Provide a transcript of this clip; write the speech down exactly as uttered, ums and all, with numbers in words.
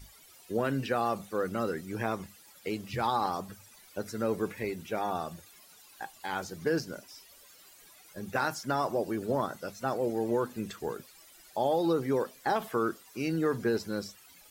one job for another. You have a job that's an overpaid job as a business. And that's not what we want. That's not what we're working towards. All of your effort in your business